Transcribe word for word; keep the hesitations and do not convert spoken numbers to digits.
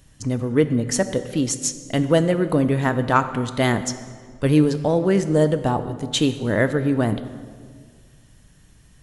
never ridden except at feasts and when they were going to have a doctor's dance, but he was always led about with the chief wherever he went.